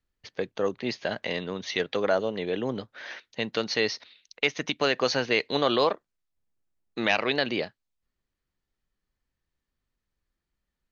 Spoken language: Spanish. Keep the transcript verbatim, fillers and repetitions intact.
espectro autista en un cierto grado, nivel uno. Entonces, este tipo de cosas de un olor me arruina el día.